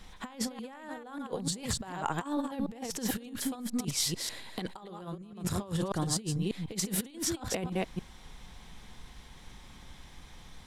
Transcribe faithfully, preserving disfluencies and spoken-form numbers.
Hij is al jarenlang de onzichtbare, allerbeste vriend van Ties. En alhoewel niemand Goos het kan zien, is de vriendschap er